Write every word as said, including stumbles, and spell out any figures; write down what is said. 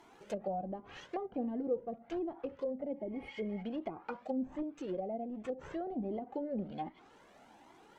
corda, ma anche una loro fattiva e concreta disponibilità a consentire la realizzazione della combine.